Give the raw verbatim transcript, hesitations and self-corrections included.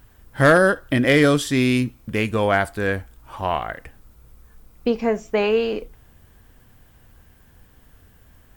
Her and A O C, they go after hard. Because they...